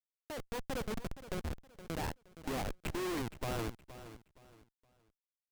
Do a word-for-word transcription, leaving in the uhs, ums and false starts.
Yeah, truly inspiring.